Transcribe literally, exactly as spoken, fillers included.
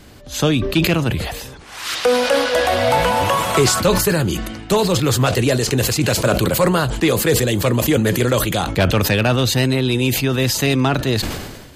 Soy Quique Rodríguez. Stock Ceramic. Todos los materiales que necesitas para tu reforma te ofrece la información meteorológica. catorce grados en el inicio de este martes.